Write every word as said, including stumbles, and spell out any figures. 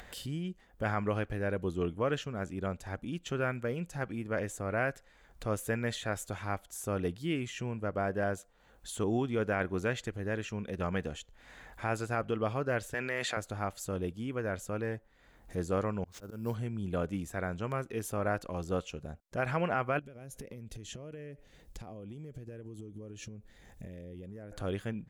کی به همراه پدر بزرگوارشون از ایران تبعید شدن و این تبعید و اسارت تا سن شصت و هفت سالگی ایشون و بعد از صعود یا درگذشت پدرشون ادامه داشت. حضرت عبدالبها در سن شصت و هفت سالگی و در سال هزار و نهصد و نه میلادی سرانجام از اسارت آزاد شدند. در همون اول به قصد انتشار تعالیم پدر بزرگوارشون، یعنی در تاریخ